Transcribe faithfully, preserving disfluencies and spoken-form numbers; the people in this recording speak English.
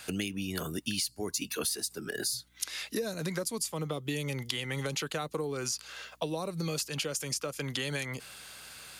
maybe, you know, the esports ecosystem is. Yeah, and I think that's what's fun about being in gaming venture capital is a lot of the most interesting stuff in gaming